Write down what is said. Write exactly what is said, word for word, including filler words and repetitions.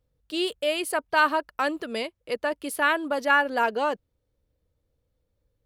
की एहि सप्ताहक अन्त में एतय किसान बजार लागत?